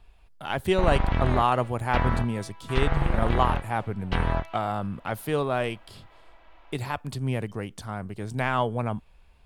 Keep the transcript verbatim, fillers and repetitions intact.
I feel like a lot of what happened to me as a kid, and a lot happened to me. Um, I feel like it happened to me at a great time, because now when I'm